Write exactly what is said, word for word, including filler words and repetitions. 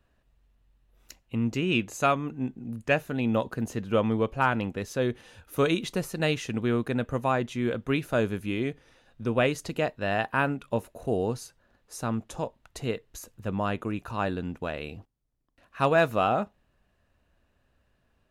Indeed, some definitely not considered when we were planning this. So for each destination, we were going to provide you a brief overview, the ways to get there, and of course, some top tips the My Greek Island way. However,